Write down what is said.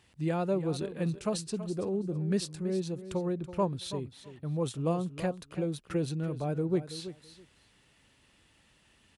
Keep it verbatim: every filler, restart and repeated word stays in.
The other was entrusted with all the mysteries of Tory diplomacy and was long kept close prisoner by the Whigs.